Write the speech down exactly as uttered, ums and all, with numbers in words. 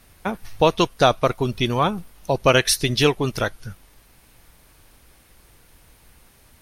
Pot optar per continuar o per extingir el contracte.